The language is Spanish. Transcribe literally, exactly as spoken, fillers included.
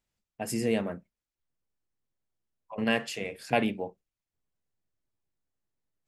Así se llaman. Con H, Haribo.